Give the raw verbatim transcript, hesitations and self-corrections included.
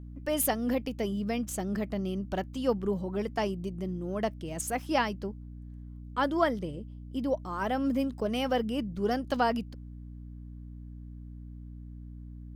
ಕುಪ್ಪೆ-ಸಂಘಟಿತ event ಸಂಘಟನೆನ್ ಪ್ರತಿಯೊಬ್ರೂ ಹೊಗಳ್ತಾ ಇದ್ದಿದ್ದನ್ ನೋಡಕ್ಕೆ ಅಸಹ್ಯ ಆಯ್ತು. ಅದು ಅಲ್ದೇ ಇದು ಆರಂಭದಿಂದ್ ಕೊನೆವರ್ಗೆ ದುರಂತವಾಗಿತ್ತು.